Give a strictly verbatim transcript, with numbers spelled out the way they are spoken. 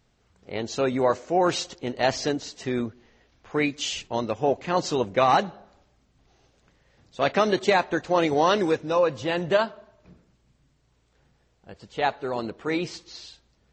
And so you are forced, in essence, to preach on the whole counsel of God. So I come to chapter twenty-one with no agenda. It's a chapter on the priests.